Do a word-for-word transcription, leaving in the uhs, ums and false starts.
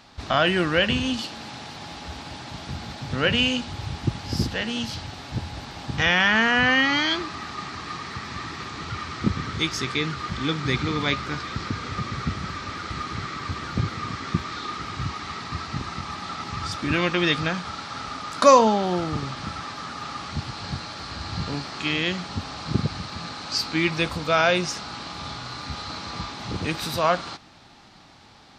Are you ready? Ready, steady, and एक second look देख लो bike का। स्पीडोमीटर भी देखना है। गो। ओके स्पीड देखो गाइस एक सौ साठ।